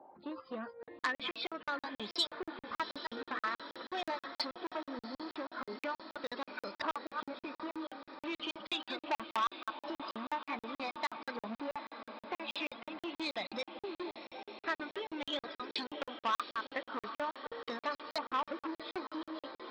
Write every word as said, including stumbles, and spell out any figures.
之前而是受到了女性不服她的刑罚，为了除去被女英雄口中获得的可靠的军事经验，日军对全访华进行了惨烈的大肆熔边。但是根据日本的记录，他们并没有从陈友华的口中得到丝毫的军事经验，